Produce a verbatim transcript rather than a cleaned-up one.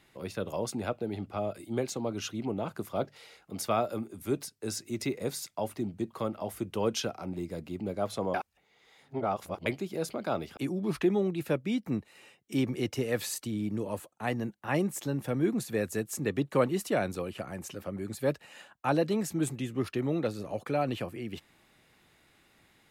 euch da draußen. Ihr habt nämlich ein paar E-Mails nochmal geschrieben und nachgefragt. Und zwar ähm, wird es E T Fs auf dem Bitcoin auch für deutsche Anleger geben. Da gab es nochmal... Ja, eigentlich erstmal gar nicht. E U-Bestimmungen, die verbieten eben E T Fs, die nur auf einen einzelnen Vermögenswert setzen. Der Bitcoin ist ja ein solcher einzelner Vermögenswert. Allerdings müssen diese Bestimmungen, das ist auch klar, nicht auf ewig